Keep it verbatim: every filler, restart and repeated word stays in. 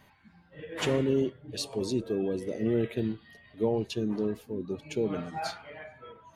Tony Esposito was the American goaltender for the tournament.